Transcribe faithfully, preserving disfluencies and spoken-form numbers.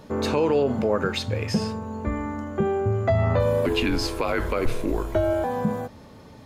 total border space, which is five by four.